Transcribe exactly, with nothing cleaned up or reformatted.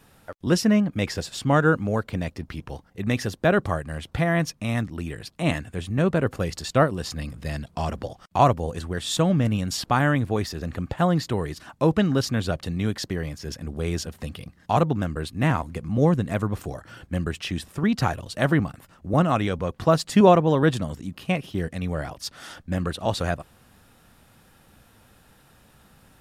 Listening makes us smarter, more connected people. It makes us better partners, parents, and leaders. And there's no better place to start listening than Audible. Audible is where so many inspiring voices and compelling stories open listeners up to new experiences and ways of thinking. Audible members now get more than ever before. Members choose three titles every month, one audiobook plus two Audible originals that you can't hear anywhere else. Members also have